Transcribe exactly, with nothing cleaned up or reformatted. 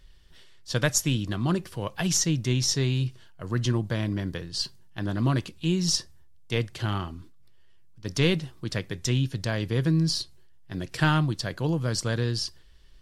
So that's the mnemonic for A C D C original band members. And the mnemonic is Dead Calm. With the Dead, we take the D for Dave Evans, and the Calm, we take all of those letters